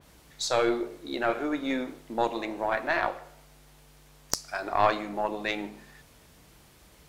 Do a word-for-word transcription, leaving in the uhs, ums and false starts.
So, you know, who are you modeling right now? And are you modeling